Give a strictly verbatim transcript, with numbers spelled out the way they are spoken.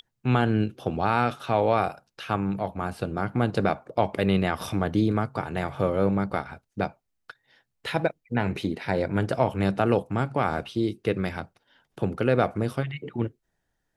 มันผมว่าเขาอะทำออกมาส่วนมากมันจะแบบออกไปในแนวคอมเมดี้มากกว่าแนวฮอร์เรอร์มากกว่าครับแบบถ้าแบบหนังผีไทยอะมันจะออกแนวตลกมากกว่าพี่เก็ตไหมครับผมก็เลยแบบไม่ค่อยได้ดู